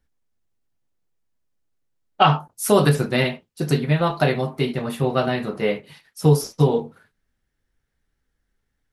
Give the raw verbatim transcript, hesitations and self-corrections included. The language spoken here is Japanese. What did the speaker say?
あ、そうですね。ちょっと夢ばっかり持っていてもしょうがないので、そうそう。